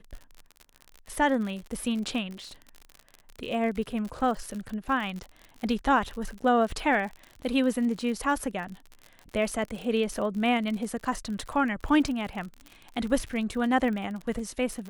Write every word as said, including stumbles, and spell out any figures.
Suddenly the scene changed. The air became close and confined, and he thought, with a glow of terror, that he was in the Jew's house again. There sat the hideous old man in his accustomed corner, pointing at him, and whispering to another man with his face